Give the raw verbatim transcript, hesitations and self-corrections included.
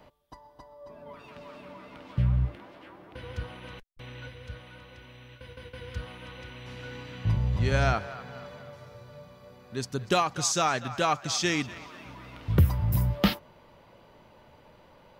Yeah. This the darker side, the darker shade.